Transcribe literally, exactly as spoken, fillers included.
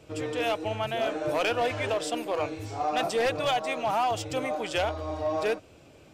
छुटे आपण माने घरे रही दर्शन करन ना जेहेतु आज महाअष्टमी पूजा जे